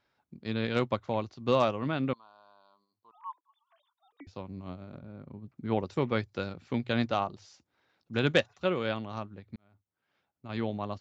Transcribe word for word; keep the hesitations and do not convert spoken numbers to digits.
i det Europakvalet så började de ändå med och gjorde två byte, funkade inte alls. Så blev det bättre då i andra halvlek med när Jormala